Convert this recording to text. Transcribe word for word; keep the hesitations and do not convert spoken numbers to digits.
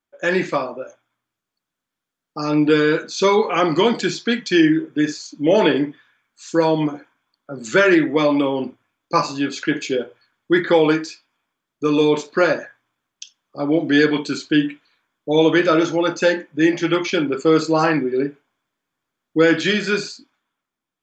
any father. And uh, so I'm going to speak to you this morning from a very well-known passage of Scripture. We call it the Lord's Prayer. I won't be able to speak all of it. I just want to take the introduction, the first line really, where Jesus